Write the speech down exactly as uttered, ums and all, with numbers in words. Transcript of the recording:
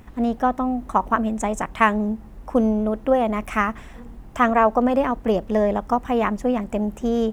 อันนี้ก็ต้องขอความเห็นใจจากทางคุณนุชด้วยนะคะทางเราก็ไม่ได้เอาเปรียบเลยแล้วก็พยายามช่วยอย่างเต็มที่